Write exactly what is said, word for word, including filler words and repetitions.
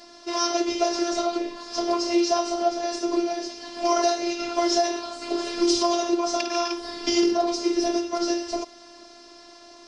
More than eighty percent.